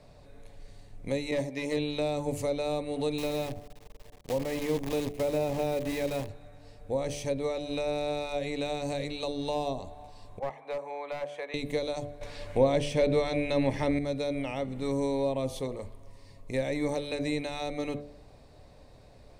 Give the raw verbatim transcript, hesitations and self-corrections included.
من يهده الله فلا مضل له ومن يضلل فلا هادي له، وأشهد أن لا إله إلا الله وحده لا شريك له، وأشهد أن محمدًا عبده ورسوله. يا أيها الذين آمنوا